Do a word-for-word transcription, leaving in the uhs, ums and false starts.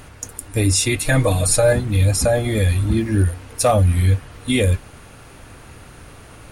北齐天保三年三月一日葬于邺。